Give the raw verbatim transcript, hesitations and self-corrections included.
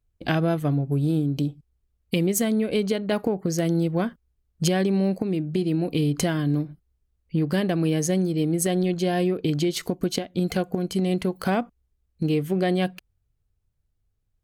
abaava mu Buyindi. Emizannyo egyaddako okuzannyibwa gyali mu nkumi bbiri mu etaano. Uganda mwe yazannyira emizannyo gyayo egy'ekikopo kya Intercontinental Cup ng'evuganya